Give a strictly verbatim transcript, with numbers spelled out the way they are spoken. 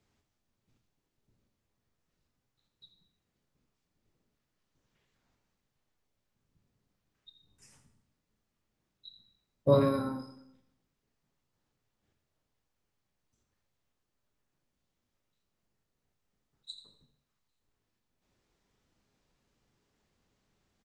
Wah,